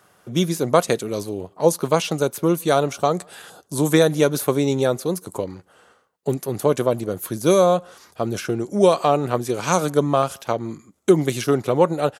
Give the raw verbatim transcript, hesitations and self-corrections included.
Beavis and Butthead oder so, ausgewaschen seit zwölf Jahren im Schrank, so wären die ja bis vor wenigen Jahren zu uns gekommen. Und, und heute waren die beim Friseur, haben eine schöne Uhr an, haben sie ihre Haare gemacht, haben irgendwelche schönen Klamotten an.